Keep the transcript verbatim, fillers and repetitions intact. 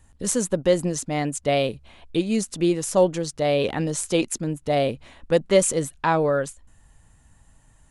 This is the businessman's day. It used to be the soldier's day and the statesman's day, but this is ours.